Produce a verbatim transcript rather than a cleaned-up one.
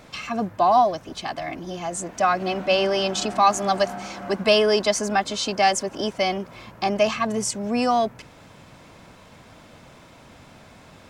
have a ball with each other. And he has a dog named Bailey, and she falls in love with, with Bailey just as much as she does with Ethan. And they have this real